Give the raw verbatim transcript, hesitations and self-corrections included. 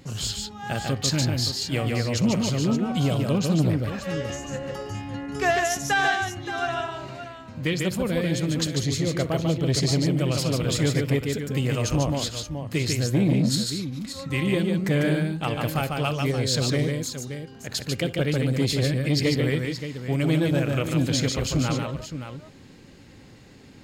A Tots Sants i el dia dos morts, l'u i el dos de novembre. Des de fora és una exposició que parla precisament de la celebració d'aquest Dia dels Morts. Des de dins, diríem que el que fa Clàudia Sauret, explicat per ella mateixa, és gairebé una mena de refundació personal.